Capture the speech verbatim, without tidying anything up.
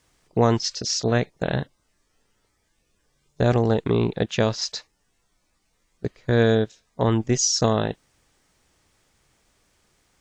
once to select that, that'll let me adjust the curve on this side.